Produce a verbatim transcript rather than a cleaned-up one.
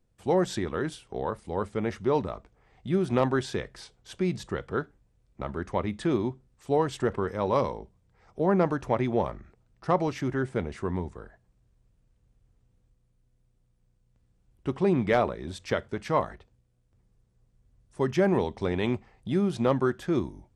Floor sealers, or floor finish buildup, use number six, Speed Stripper, number twenty-two, Floor Stripper L O, or number twenty-one, Troubleshooter Finish Remover. To clean galleys, check the chart. For general cleaning, use number two,